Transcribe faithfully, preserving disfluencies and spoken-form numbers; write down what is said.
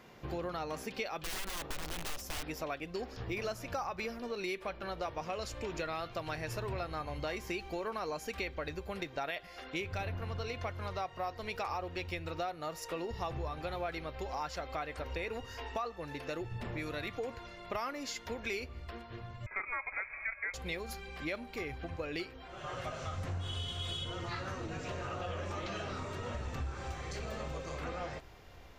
Corona ಲಸಿಕೆ ಅಭಿಯಾನ ಸಾಗಿಸಲಾಗಿದ್ದು, ಈ ಲಸಿಕಾ ಅಭಿಯಾನದಲ್ಲಿ ಪಟ್ಟಣದ ಬಹಳಷ್ಟು ಜನ ತಮ್ಮ ಹೆಸರುಗಳನ್ನು ನೋಂದಾಯಿಸಿ ಕೊರೋನಾ ಲಸಿಕೆ ಪಡೆದುಕೊಂಡಿದ್ದಾರೆ. ಈ ಕಾರ್ಯಕ್ರಮದಲ್ಲಿ ಪಟ್ಟಣದ ಪ್ರಾಥಮಿಕ ಆರೋಗ್ಯ ಕೇಂದ್ರದ ನರ್ಸ್ಗಳು ಹಾಗೂ ಅಂಗನವಾಡಿ ಮತ್ತು ಆಶಾ ಕಾರ್ಯಕರ್ತೆಯರು ಪಾಲ್ಗೊಂಡಿದ್ದರು. Bureau report Pranesh ಕುಡ್ಲಿ, news MK Hubballi.